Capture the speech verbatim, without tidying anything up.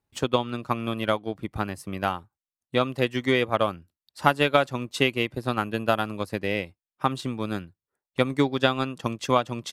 기초도 없는 강론이라고 비판했습니다. 염 대주교의 발언, 사제가 정치에 개입해선 안 된다라는 것에 대해 함 신부는 염 교구장은 정치와 정치